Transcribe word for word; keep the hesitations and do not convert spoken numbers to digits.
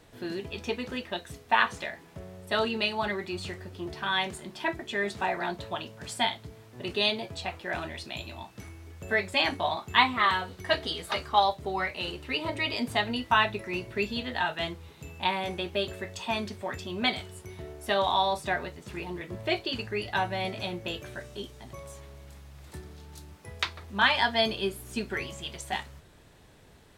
food, it typically cooks faster. So you may want to reduce your cooking times and temperatures by around twenty percent. But again, check your owner's manual. For example, I have cookies that call for a three hundred seventy-five degree preheated oven, and they bake for ten to fourteen minutes. So I'll start with a three hundred fifty degree oven and bake for eight minutes. My oven is super easy to set.